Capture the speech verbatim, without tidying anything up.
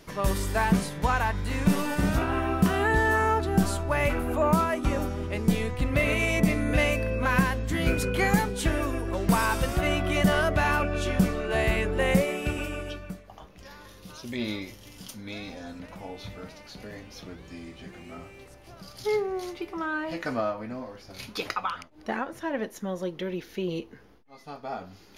Close, that's what I do. I'll just wait for you, and you can maybe make my dreams come true. Oh, I've been thinking about you lately. This would be me and Nicole's first experience with the jicama. Mm, jicama. Jicama, we know what we're saying. Jicama. The outside of it smells like dirty feet. No, it's not bad.